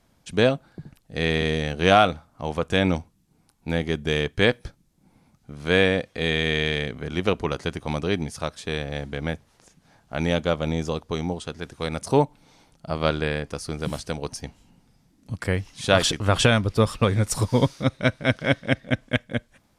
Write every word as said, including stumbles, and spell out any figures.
משבר. ריאל, אהובתנו, נגד פפ, וליברפול, אתלטיקו מדריד, משחק שבאמת, אני אגב, אני זורק פה אימור שאתלטיקו ינצחו, אבל תעשו עם זה מה שאתם רוצים. אוקיי. ועכשיו הם בטוח לא ינצחו.